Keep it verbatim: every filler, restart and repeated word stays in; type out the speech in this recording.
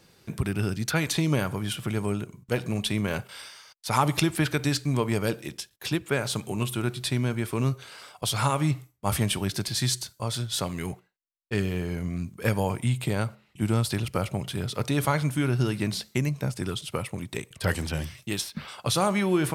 på det, der hedder de tre temaer, hvor vi selvfølgelig har valgt nogle temaer. Så har vi klipfiskerdisken, hvor vi har valgt et klip hver, som understøtter de temaer, vi har fundet. Og så har vi Mafiaens Jurister til sidst også, som jo øh, er, hvor I kære lyttere stiller spørgsmål til os. Og det er faktisk en fyr, der hedder Jens Henning, der stiller os et spørgsmål i dag. Tak, Jens Henning. Yes. Og så har vi jo